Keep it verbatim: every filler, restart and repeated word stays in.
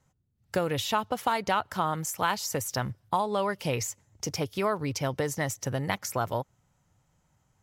Go to shopify.com slash system, all lowercase, to take your retail business to the next level.